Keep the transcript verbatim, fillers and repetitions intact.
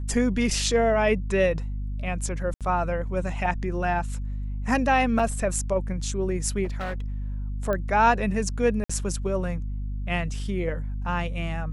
"To be sure I did," answered her father with a happy laugh, "and I must have spoken truly, sweetheart, for God in his goodness was willing, and here I am."